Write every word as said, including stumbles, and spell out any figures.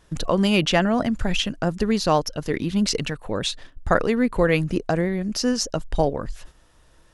only a general impression of the result of their evening's intercourse, partly recording the utterances of Polwarth.